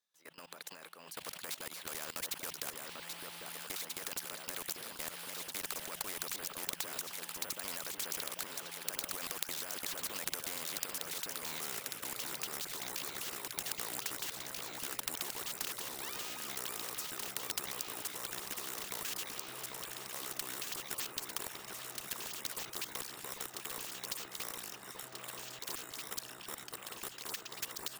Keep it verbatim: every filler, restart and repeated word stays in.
z jedną partnerką, co podkreśla ich lojalność i oddalność. Jeżeli jeden z partnerów ginie, wilk opłakuje go przez długi czas, czasami nawet przez rok. Tak głęboki żal i szacunek do więzi to coś, czego my, ludzie często możemy się od nich nauczyć. Jak budować trwałe, rodzinne relacje oparte na zaufaniu i lojalności. Ale to jeszcze nie wszystko. Są też nazywane wyrazy naszych nazw. To nie znaczy, że nie będzie beztroską radość